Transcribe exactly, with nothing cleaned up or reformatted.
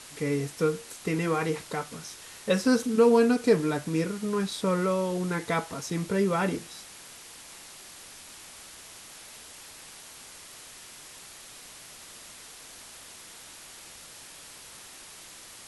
que esto tiene varias capas. Eso es lo bueno, que Black Mirror no es solo una capa, siempre hay varias.